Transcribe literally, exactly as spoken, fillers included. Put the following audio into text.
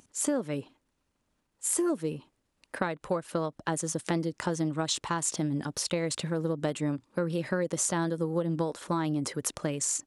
"Sylvie! Sylvie!" cried poor Philip as his offended cousin rushed past him and upstairs to her little bedroom, where he heard the sound of the wooden bolt flying into its place.